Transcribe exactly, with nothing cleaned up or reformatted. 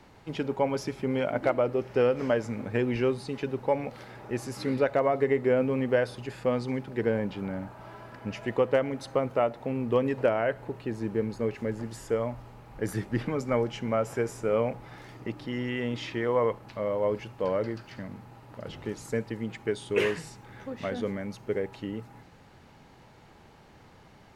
sentido como esse filme acaba adotando, mas religioso no sentido como esses filmes acabam agregando um universo de fãs muito grande, né? A gente ficou até muito espantado com Donnie Darko, que exibimos na última exibição, exibimos na última sessão e que encheu a, a, o auditório, tinha acho que cento e vinte pessoas mais ou menos por aqui.